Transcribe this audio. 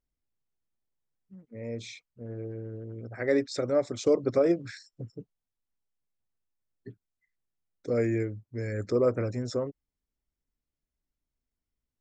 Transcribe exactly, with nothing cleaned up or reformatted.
ماشي. أه الحاجة دي بتستخدمها في الشرب طيب؟ طيب، آه، طولها ثلاثين سم.